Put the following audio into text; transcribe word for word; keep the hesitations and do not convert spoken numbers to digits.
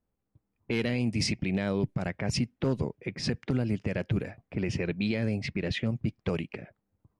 Era indisciplinado para casi todo excepto la literatura, que le servía de inspiración pictórica.